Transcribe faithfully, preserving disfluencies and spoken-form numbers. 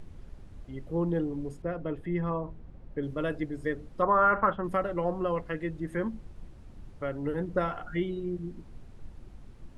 يكون المستقبل فيها في البلد دي بالذات، طبعا عارف عشان فرق العملة والحاجات دي، فاهم؟ فإن أنت أي